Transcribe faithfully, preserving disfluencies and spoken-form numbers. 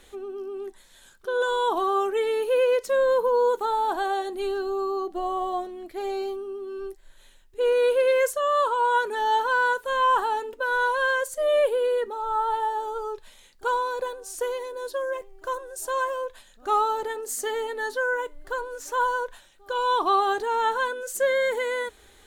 Glory to the newborn King, peace on earth and mercy mild, God and sinners reconciled, God and sinners reconciled, God and sin